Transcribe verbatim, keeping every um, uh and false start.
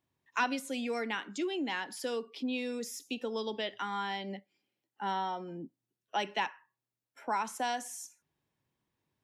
Obviously, you're not doing that. So can you speak a little bit on um, like that process?